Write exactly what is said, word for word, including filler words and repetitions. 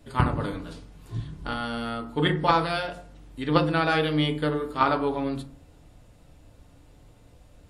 காணப்படுகின்றது. குறிப்பாக இருபத்தி நாலாயிரம் ஏக்கர் காலபோகம்